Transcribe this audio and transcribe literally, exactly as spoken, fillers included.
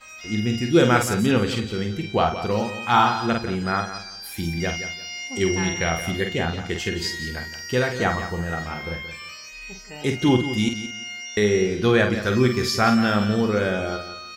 Il ventidue marzo del millenovecentoventiquattro ha la prima figlia e unica figlia che ha, che è Celestina, che la chiama come la madre. Okay. E tutti, eh, dove abita lui, che San Moore